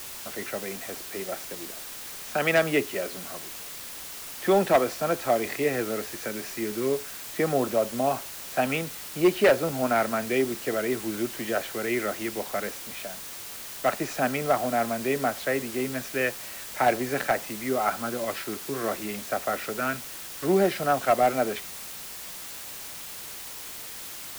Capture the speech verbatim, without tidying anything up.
من فکر را به این حس پیوسته بودم. سمین هم یکی از اونها بود. توی اون تابستان تاریخی هزار و سیصد و سی و دو توی مرداد ماه، سمین یکی از اون هنرمندایی بود که برای حضور تو جشنواره راهی بخارست میشن. وقتی سمین و هنرمندای مطرح دیگه‌ای مثل پرویز خطیبی و احمد عاشورپور راهی این سفر شدن، روحشون هم خبر نداشت